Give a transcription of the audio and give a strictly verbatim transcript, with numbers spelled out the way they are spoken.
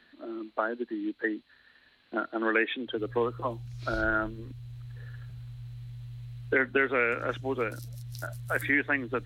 uh, by the D U P uh, in relation to the protocol. Um, there, there's, a, I suppose, a, a few things that